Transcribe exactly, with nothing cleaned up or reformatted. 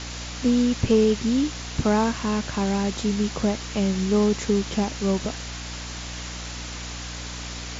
Lee Peh Gee, Prabhakara Jimmy Quek and Loh Choo Kiat Robert.